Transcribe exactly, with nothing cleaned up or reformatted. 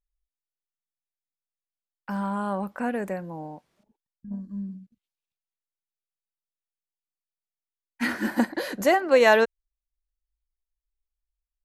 ああ、わかる、でも。うんうん。全部やる